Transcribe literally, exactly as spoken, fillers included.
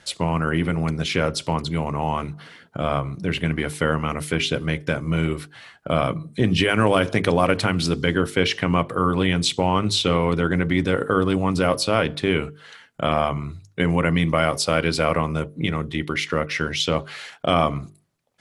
spawn, or even when the shad spawn's going on, um, there's going to be a fair amount of fish that make that move. Um, in general, I think a lot of times the bigger fish come up early in spawn, so they're going to be the early ones outside too. Um, and what I mean by outside is out on the, you know, deeper structure. So, um,